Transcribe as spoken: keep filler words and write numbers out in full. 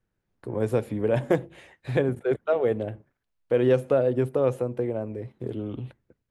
como esa fibra. Está está buena, pero ya está, ya está bastante grande el,